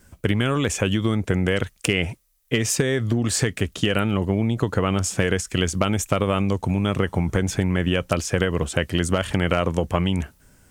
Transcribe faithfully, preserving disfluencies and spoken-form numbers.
Primero les ayudo a entender que ese dulce que quieran, lo único que van a hacer es que les van a estar dando como una recompensa inmediata al cerebro, o sea, que les va a generar dopamina.